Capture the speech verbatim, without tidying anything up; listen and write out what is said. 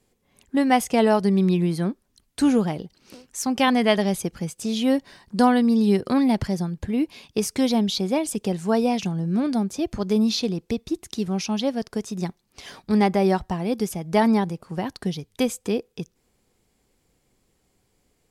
Le masque alors de Mimi Luson, toujours elle. Son carnet d'adresses est prestigieux, dans le milieu on ne la présente plus, et ce que j'aime chez elle, c'est qu'elle voyage dans le monde entier pour dénicher les pépites qui vont changer votre quotidien. On a d'ailleurs parlé de sa dernière découverte que j'ai testée et